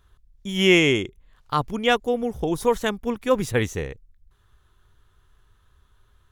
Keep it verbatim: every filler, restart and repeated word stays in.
ইয়ে! আপুনি আকৌ মোৰ শৌচৰ ছেম্পল কিয় বিচাৰিছে?